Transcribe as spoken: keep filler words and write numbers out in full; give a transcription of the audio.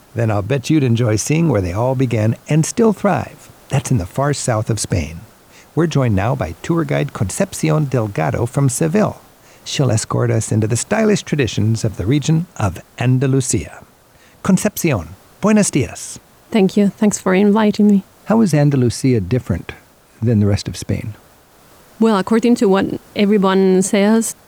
then I'll bet you'd enjoy seeing where they all began and still thrive. That's in the far south of Spain. We're joined now by tour guide Concepcion Delgado from Seville. She'll escort us into the stylish traditions of the region of Andalusia. Concepcion, buenos dias. Thank you. Thanks for inviting me. How is Andalusia different than the rest of Spain? Well, according to what everyone says,